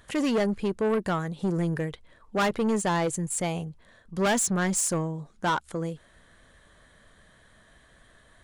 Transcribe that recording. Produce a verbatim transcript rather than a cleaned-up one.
After the young people were gone, he lingered, wiping his eyes and saying, "Bless my soul," thoughtfully.